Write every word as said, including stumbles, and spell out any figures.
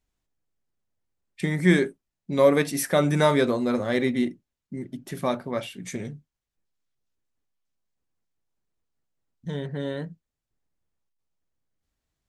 Çünkü Norveç, İskandinavya'da onların ayrı bir ittifakı var üçünün. Hı hı.